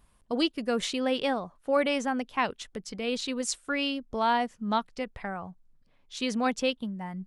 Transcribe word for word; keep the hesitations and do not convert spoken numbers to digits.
A week ago she lay ill, four days on the couch, but today she was free, blithe, mocked at peril. She is more taking then,